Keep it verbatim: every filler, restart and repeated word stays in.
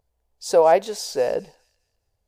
So I just said,